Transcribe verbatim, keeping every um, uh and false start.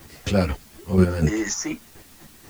Claro, obviamente. Eh, sí,